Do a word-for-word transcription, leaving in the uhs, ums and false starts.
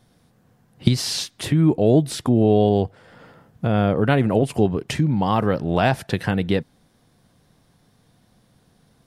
He's too old school, uh, or not even old school, but too moderate left to kind of get